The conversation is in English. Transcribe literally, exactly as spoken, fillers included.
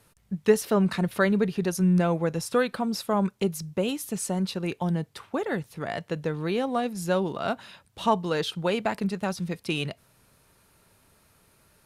This film, kind of for anybody who doesn't know where the story comes from, it's based essentially on a Twitter thread that the real life Zola published way back in two thousand fifteen.